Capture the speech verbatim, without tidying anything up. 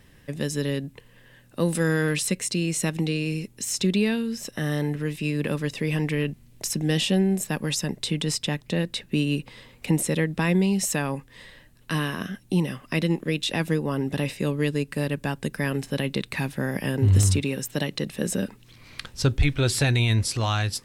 I visited over sixty, seventy studios and reviewed over three hundred submissions that were sent to Disjecta to be considered by me. So, uh, you know, I didn't reach everyone, but I feel really good about the ground that I did cover and mm-hmm. the studios that I did visit. So people are sending in slides